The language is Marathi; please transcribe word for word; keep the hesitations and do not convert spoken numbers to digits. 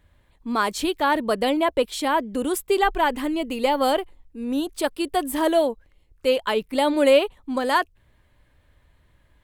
माझी कार बदलण्यापेक्षा दुरुस्तीला प्राधान्य दिल्यावर मी चकितच झालो. ते ऐकल्यामुळे मला